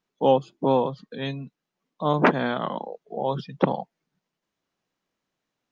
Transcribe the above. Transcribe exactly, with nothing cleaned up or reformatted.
was born in Ophir, Washington.